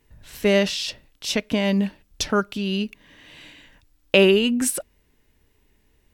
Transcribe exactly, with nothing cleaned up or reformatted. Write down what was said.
fish, chicken, turkey, eggs.